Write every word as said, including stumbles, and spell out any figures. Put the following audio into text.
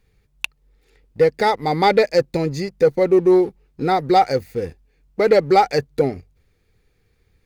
Ɖeka mama ɖe etɔ̃ dzi teƒeɖoɖo na blaeve, kpe ɖe blaetɔ̃